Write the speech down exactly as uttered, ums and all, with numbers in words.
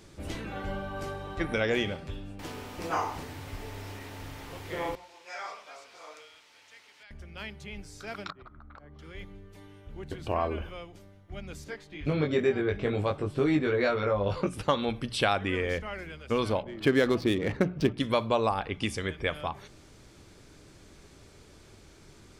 Questa era carina. No. Ok. Non mi chiedete perché abbiamo fatto sto video, raga, però stavamo impicciati e non lo so, c'è via così. C'è chi va a ballare e chi si mette a fare.